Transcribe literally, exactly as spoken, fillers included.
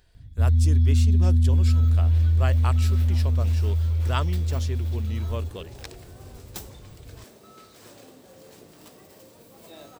রাজ্যের বেশিরভাগ জনসংখ্যা, প্রায় আটষট্টি শতাংশ, গ্রামীণ চাষের উপর নির্ভর করে।